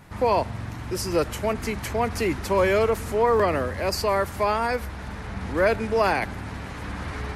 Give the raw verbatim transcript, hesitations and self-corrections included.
Well, this is a twenty twenty Toyota four runner S R five, red and black.